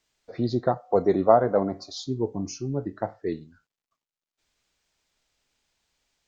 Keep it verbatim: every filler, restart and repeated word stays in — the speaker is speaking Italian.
fisica può derivare da un eccessivo consumo di caffeina.